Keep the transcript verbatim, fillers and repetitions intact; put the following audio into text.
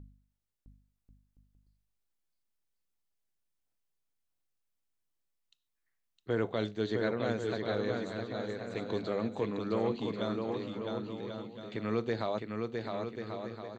Pero cuando llegaron a esta caverna, se encontraron con un lobo gigante que no los dejaba, que no los dejaba, dejaba, dejaba